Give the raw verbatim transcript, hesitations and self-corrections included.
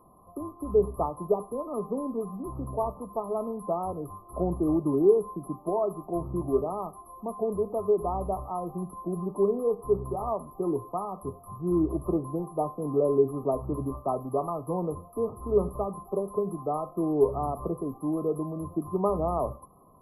Tem-se destaque de apenas um dos vinte e quatro parlamentares, conteúdo este que pode configurar uma conduta vedada a agente público, em especial pelo fato de o presidente da Assembleia Legislativa do Estado do Amazonas ter se lançado pré-candidato à prefeitura do município de Manaus.